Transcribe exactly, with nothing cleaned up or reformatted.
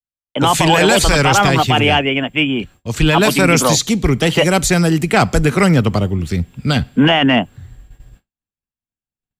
Ενώ ο φιλελεύθερος τα έχει πάρει άδεια για να φύγει. Ο φιλελεύθερος της Κύπρου τα έχει και... γράψει αναλυτικά. Πέντε χρόνια το παρακολουθεί. Ναι, ναι. ναι.